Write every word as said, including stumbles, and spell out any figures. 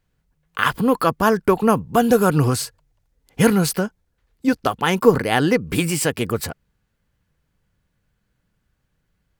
आफ्नो कपाल टोक्न बन्द गर्नुहोस्। हेर्नुहोस् त, यो तपाईँको र्यालले भिजिसकेको छ।